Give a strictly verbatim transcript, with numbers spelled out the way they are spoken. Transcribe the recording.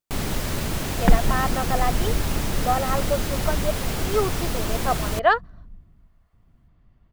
यसलाई पार्नका लागि दलालको शुल्क यति उचित हुनेछ भनेर